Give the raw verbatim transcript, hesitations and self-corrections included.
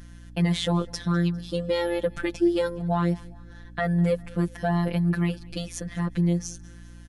In a short time he married a pretty young wife, and lived with her in great peace and happiness.